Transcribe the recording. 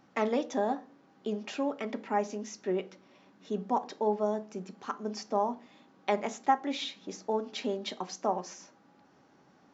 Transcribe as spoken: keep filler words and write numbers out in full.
And later, in true enterprising spirit, he bought over the department store and established his own chain of stores.